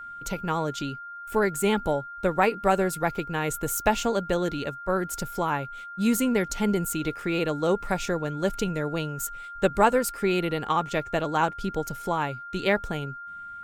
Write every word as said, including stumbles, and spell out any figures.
technology. For example, the Wright brothers recognized the special ability of birds to fly, using their tendency to create a low pressure when lifting their wings. The brothers created an object that allowed people to fly, the airplane.